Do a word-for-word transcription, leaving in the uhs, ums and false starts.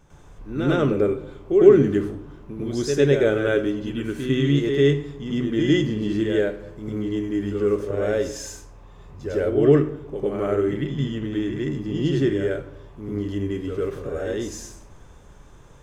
namdal holni ndefu ngu Sénégal naaɓe jiiɗi no feewi ete yimɓe leydi Nigéria guindiri jollof rice jaɓol ko maaroye liɗɗi yimɓe leydi Nigéria guindiri jollof rice